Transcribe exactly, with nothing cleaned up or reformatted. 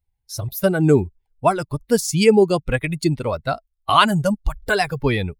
సంస్థ నన్ను వాళ్ళ కొత్త సీఎంఓగా ప్రకటించిన తర్వాత ఆనందం పట్టలేకపోయాను.